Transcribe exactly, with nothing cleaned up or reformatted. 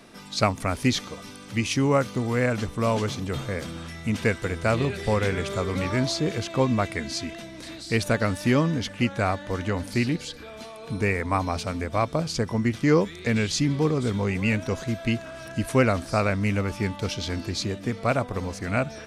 San Francisco, Be Sure to Wear the Flowers in Your Hair, interpretado por el estadounidense Scott McKenzie. Esta canción, escrita por John Phillips, de Mamas and the Papas, se convirtió en el símbolo del movimiento hippie y fue lanzada en mil novecientos sesenta y siete para promocionar